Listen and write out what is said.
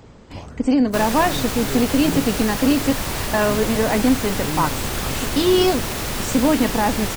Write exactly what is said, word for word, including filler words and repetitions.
Катерина Барабаш, телекритик и кинокритик агентства «Интерфакс». И сегодня празднуется